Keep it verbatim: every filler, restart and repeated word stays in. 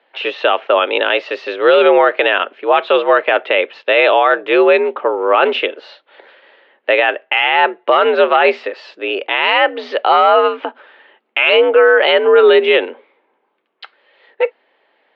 yourself, though. I mean, Isis has really been working out. If you watch those workout tapes, they are doing crunches. They got ab buns of Isis. The abs of anger and religion.